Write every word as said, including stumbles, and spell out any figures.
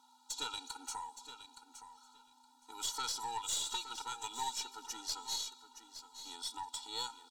Still in control. Still in control. It was first of all a statement about the Lordship of Jesus. He is not here.